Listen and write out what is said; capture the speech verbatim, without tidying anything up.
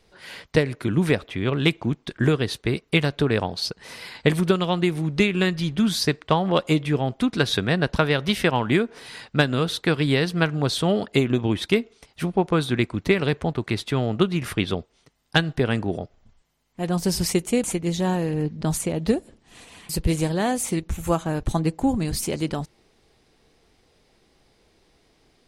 tels que l'ouverture, l'écoute, le respect et la tolérance. Elle vous donne rendez-vous dès lundi douze septembre et durant toute la semaine à travers différents lieux, Manosque, Riez, Mallemoisson et Le Brusquet. Je vous propose de l'écouter, elle répond aux questions d'Odile Frison. Anne Perrin-Gouron. La danse de société, c'est déjà euh, danser à deux. Ce plaisir-là, c'est pouvoir euh, prendre des cours, mais aussi aller danser.